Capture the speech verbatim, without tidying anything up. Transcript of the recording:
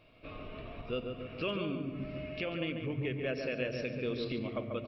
तो तुम क्यों नहीं भूखे प्यासे रह सकते उसकी मोहब्बत